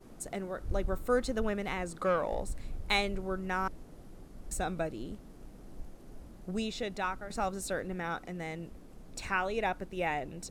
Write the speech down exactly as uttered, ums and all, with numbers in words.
and we're like refer to the women as girls and we're not somebody, we should dock ourselves a certain amount and then tally it up at the end